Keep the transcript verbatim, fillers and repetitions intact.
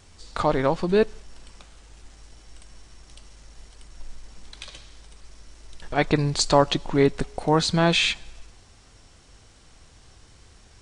cut it off a bit. I can start to create the coarse mesh.